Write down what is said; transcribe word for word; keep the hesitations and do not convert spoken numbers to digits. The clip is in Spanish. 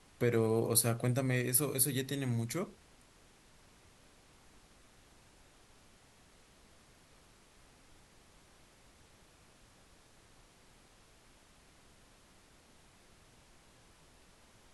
Pero, o sea, cuéntame, ¿eso, eso ya tiene mucho?